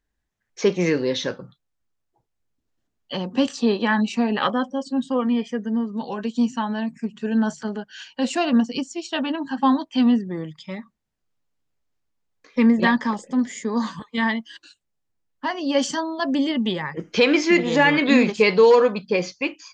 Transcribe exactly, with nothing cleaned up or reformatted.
sekiz yıl yaşadım. E, peki yani şöyle adaptasyon sorunu yaşadınız mı? Oradaki insanların kültürü nasıldı? Ya şöyle mesela İsviçre benim kafamda temiz bir ülke. Temizden Ya, kastım şu yani hani yaşanılabilir bir yer temiz ve gibi böyle düzenli bir ülke, İngiliz. doğru bir tespit.